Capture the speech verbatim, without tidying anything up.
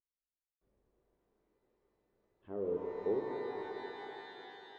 Harold Oates